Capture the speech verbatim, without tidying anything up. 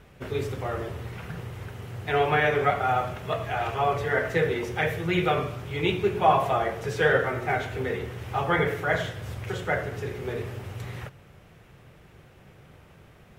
the police department, and all my other uh, uh, volunteer activities, I believe I'm uniquely qualified to serve on the Township Committee. I'll bring a fresh perspective to the committee.